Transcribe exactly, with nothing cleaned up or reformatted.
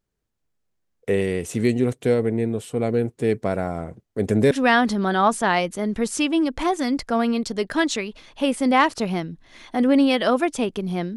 Eh, si bien yo lo estoy aprendiendo solamente para entender, Around him on all sides, and perceiving a peasant going into the country, hastened after him. And when he had overtaken him,